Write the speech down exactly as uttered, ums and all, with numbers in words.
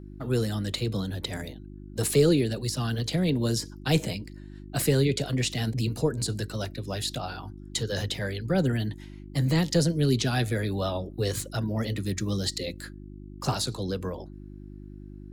not really on the table in Hatarian. The failure that we saw in Hatarian was, I think, a failure to understand the importance of the collective lifestyle to the Hatarian brethren, and that doesn't really jive very well with a more individualistic, classical liberal